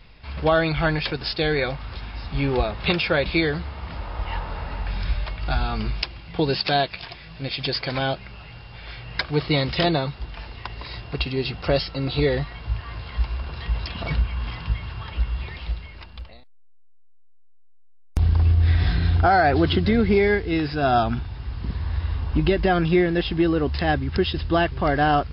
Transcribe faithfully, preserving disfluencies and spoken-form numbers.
wiring harness for the stereo. You uh, pinch right here, um, pull this back, and it should just come out. With the antenna, what you do is you press in here, alright, what you do here is um, you get down here and there should be a little tab. You push this black part out